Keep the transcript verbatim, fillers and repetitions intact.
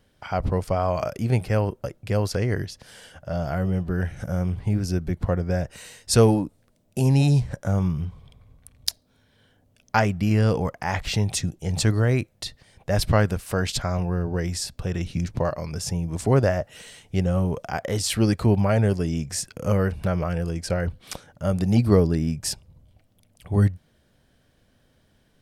high profile, uh, even Gale, like Gale Sayers. Uh, I remember um, he was a big part of that. So any um, idea or action to integrate, that's probably the first time where race played a huge part on the scene. Before that, you know, it's really cool. Minor leagues, or not minor leagues, sorry, um, the Negro leagues were